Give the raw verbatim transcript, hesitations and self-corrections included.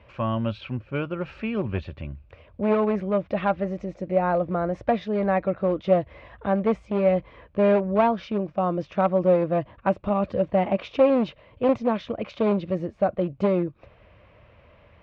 farmers from further afield visiting. We always love to have visitors to the Isle of Man, especially in agriculture, and this year the Welsh young farmers travelled over as part of their exchange, international exchange visits that they do.